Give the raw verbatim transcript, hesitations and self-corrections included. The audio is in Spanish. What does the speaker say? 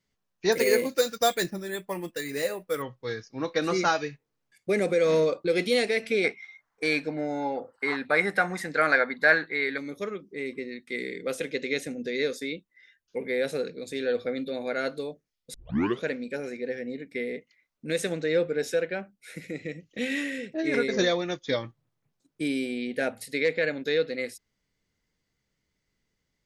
Fíjate eh, que yo justamente estaba pensando en ir por Montevideo, pero pues uno que no sí. sabe. Bueno, pero lo que tiene acá es que eh, como el país está muy centrado en la capital, eh, lo mejor eh, que, que va a ser que te quedes en Montevideo, ¿sí? Porque vas a conseguir el alojamiento más barato. O sea, voy a dejar en mi casa si querés venir, que no es en Montevideo, pero es cerca. eh, yo creo que sería buena opción. Y ta, si te querés quedar en Montevideo, tenés